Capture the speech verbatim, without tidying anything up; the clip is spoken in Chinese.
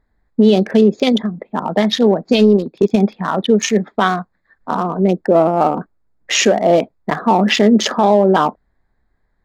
你也可以现场调，但是我建议你提前调，就是放啊、呃、那个水，然后生抽、老